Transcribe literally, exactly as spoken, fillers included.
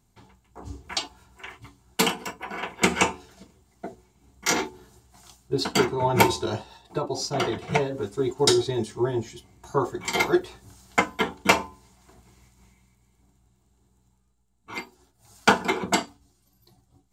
This big one, just a double-sided head, but three-quarters inch wrench is perfect for it.